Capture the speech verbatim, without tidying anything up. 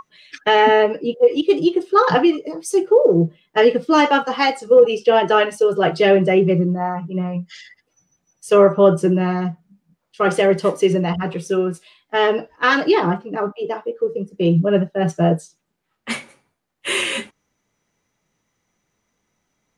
Um, you could you could you could fly. I mean, it was so cool. Uh, you could fly above the heads of all these giant dinosaurs like Joe and David and their, you know, sauropods and their triceratopses and their hadrosaurs. Um, and yeah, I think that would be that'd be a cool thing to be one of the first birds.